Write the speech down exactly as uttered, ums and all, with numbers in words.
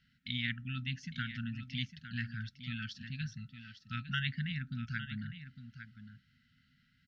এই অ্যাডগুলো দেখছি তার জন্য যে ক্লিক লেখা চলে আসছে, ঠিক আছে। তো আপনার এখানে এরকম থাকবে না, এরকম থাকবে না।